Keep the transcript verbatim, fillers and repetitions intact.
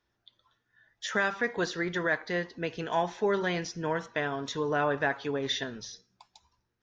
Traffic was redirected, making all four lanes northbound to allow evacuations.